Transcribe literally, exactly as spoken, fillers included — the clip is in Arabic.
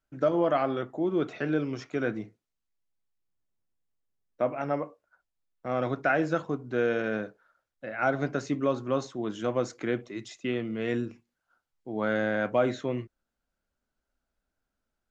تدور على الكود وتحل المشكلة دي. طب انا ب... آه، انا كنت عايز اخد آه، عارف انت سي بلس بلس والجافا سكريبت اتش تي ام ال وبايثون.